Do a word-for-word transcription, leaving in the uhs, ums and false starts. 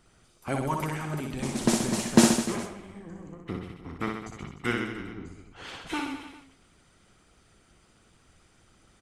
I wonder how many days we've been trapped.